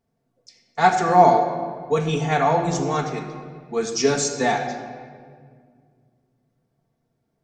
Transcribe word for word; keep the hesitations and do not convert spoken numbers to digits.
After all, what he had always wanted was just that.